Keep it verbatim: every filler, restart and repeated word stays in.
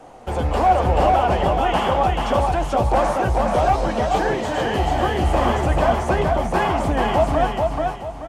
It's incredible. Come out of your league. You want justice or bust this? Don't forget crazy. Crazy. To get safe from